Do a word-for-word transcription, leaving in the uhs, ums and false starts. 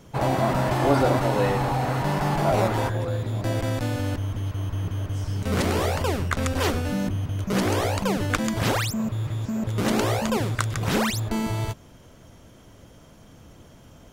Was that delayed? That was delayed.